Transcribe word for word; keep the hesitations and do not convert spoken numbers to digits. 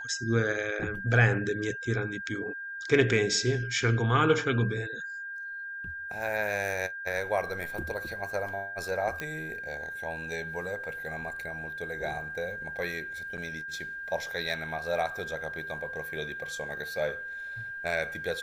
questi due brand mi attirano di più. Che ne pensi? Scelgo male o scelgo bene? Eh, eh, guarda, mi hai fatto la chiamata alla Maserati, eh, che ho un debole perché è una macchina molto elegante, ma poi se tu mi dici Porsche Cayenne e Maserati ho già capito un po' il profilo di persona che sei. Eh, ti piace